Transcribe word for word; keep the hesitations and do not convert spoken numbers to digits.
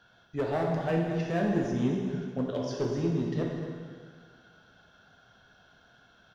Wir haben heimlich ferngesehen und aus Versehen den Tab